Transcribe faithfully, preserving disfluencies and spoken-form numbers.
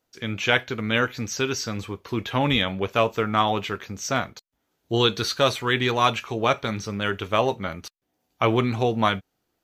injected American citizens with plutonium without their knowledge or consent? Will it discuss radiological weapons and their development? I wouldn't hold my